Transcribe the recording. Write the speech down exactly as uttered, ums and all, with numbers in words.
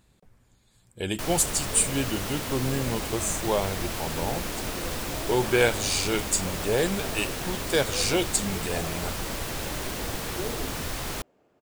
Elle est constituée de deux communes autrefois indépendantes, Oberjettingen et Unterjettingen.